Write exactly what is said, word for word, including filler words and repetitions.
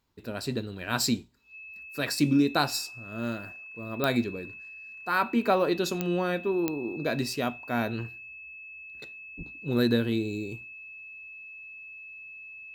iterasi dan numerasi. Fleksibilitas, nah, kurang apa lagi coba itu. Tapi kalau itu semua itu nggak disiapkan, mulai dari